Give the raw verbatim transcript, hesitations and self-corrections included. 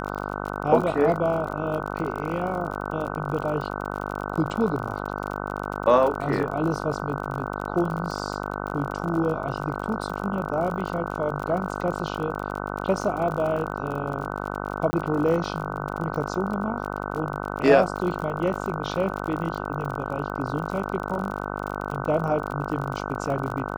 habe okay. aber äh, P R äh, im Bereich Kultur gemacht. Ah, okay. Also alles, was mit, mit Kunst, Kultur, Architektur zu tun hat, da habe ich halt vor allem ganz klassische Pressearbeit, äh, Public Relation, Kommunikation gemacht. Und ja. erst durch mein jetziges Geschäft bin ich in den Bereich Gesundheit gekommen und dann halt mit dem Spezialgebiet